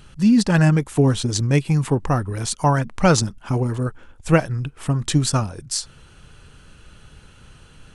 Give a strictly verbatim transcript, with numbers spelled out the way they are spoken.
These dynamic forces making for progress are at present, however, threatened from two sides.